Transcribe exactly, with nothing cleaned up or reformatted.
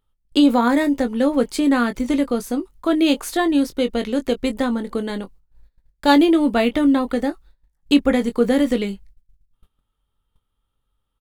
ఈ వారాంతంలో వచ్చే నా అతిథుల కోసం కొన్ని ఎక్స్ట్రా న్యూస్ పేపర్లు తెప్పిద్దామనుకున్నాను, కానీ నువ్వు బయట ఉన్నావు కదా, ఇప్పుడది కుదరదులే.